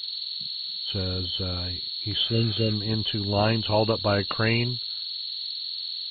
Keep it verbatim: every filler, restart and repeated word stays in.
It says uh, he slings them into lines hauled up by a crane.